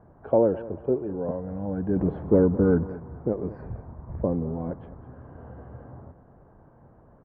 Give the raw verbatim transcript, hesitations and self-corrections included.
colors completely wrong, and all I did was flare birds. That was fun to watch.